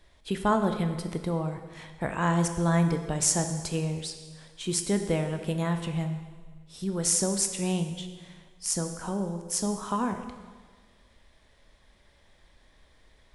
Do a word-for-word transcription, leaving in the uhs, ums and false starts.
She followed him to the door, her eyes blinded by sudden tears. She stood there looking after him. He was so strange, so cold, so hard.